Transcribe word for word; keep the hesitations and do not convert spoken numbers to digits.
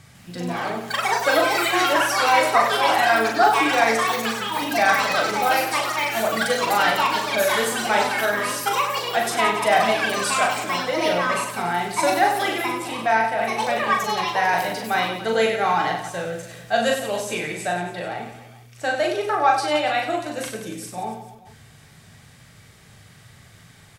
denial. So hopefully this was helpful, and I would love for you guys to give me some feedback on what you liked and what you didn't like, because this is my first attempt at making an instructional video this time. So definitely give me feedback, and I can try to implement that into my the later on episodes of this little series that I'm doing. So thank you for watching, and I hope that this was useful.